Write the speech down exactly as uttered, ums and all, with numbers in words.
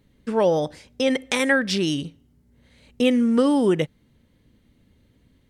role in energy, in mood.